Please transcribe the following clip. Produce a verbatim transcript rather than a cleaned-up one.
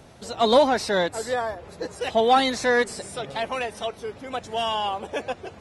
Aloha shirts, Hawaiian shirts. So California is so too, too much warm.